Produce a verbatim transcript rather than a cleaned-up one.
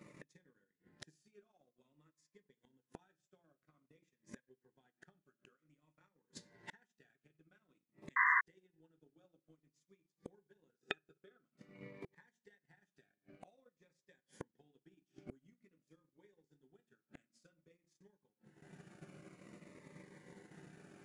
itinerary, to see it all while not skipping on the five-star accommodations that will provide comfort during the off hours. Hashtag head to Maui and stay in one of the well-appointed suites or villas at the Fairmont. Hashtag, hashtag, all are just steps from Pola Beach, where you can observe whales in the winter and sunbathe snorkel.